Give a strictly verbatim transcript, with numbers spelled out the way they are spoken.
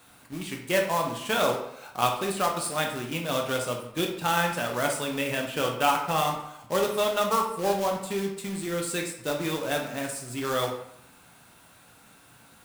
we should get on the show, uh, please drop us a line to the email address of goodtimes at wrestling mayhem show dot com or the phone number four one two, two zero six, W M S zero.